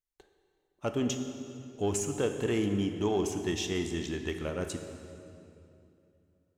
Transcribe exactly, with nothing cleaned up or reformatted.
Atunci, o sută trei mii două sute șaizeci de declarații